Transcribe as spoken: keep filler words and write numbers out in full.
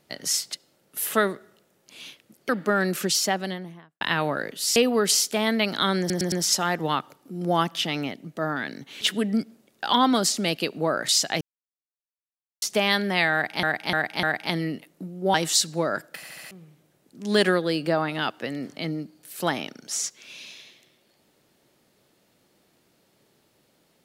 for burned for seven and a half hours. They were standing on the, the sidewalk watching it burn, which would almost make it worse. I stand there and, and, and wife's work literally going up in, in flames.